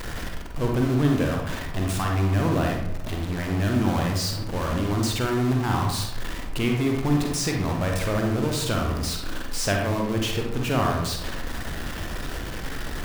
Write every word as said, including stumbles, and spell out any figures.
Open the window, and finding no light, and hearing no noise, or anyone stirring in the house, gave the appointed signal by throwing little stones, several of which hit the jars,